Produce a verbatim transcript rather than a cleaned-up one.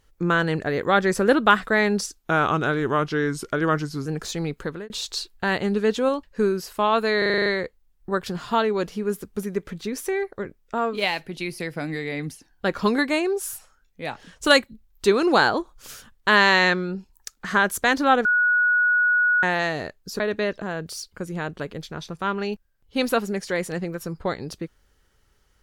man named Elliot Rodgers. So a little background uh, on Elliot Rodgers. Elliot Rodgers was an extremely privileged uh, individual whose father worked in Hollywood. He was the, was he the producer or of yeah producer of Hunger Games, like Hunger Games. Yeah, so like doing well. Um, had spent a lot of uh, so quite a bit had because he had like international family. He himself is mixed race, and I think that's important because